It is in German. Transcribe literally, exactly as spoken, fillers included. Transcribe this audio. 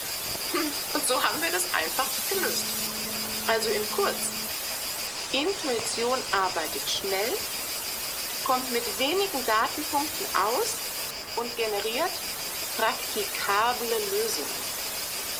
Und so haben wir das einfach gelöst. Also in kurz. Intuition arbeitet schnell, kommt mit wenigen Datenpunkten aus und generiert praktikable Lösungen.